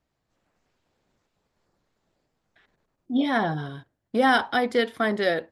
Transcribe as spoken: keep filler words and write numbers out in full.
Yeah. Yeah, I did find it